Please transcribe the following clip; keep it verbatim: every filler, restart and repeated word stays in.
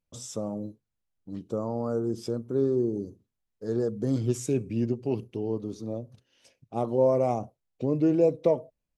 São. Então, ele sempre ele é bem recebido por todos, né? Agora, quando ele é tocado